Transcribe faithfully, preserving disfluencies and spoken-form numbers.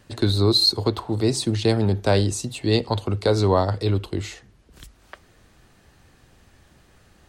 Quelques os retrouvés suggèrent une taille située entre le casoar et l'autruche.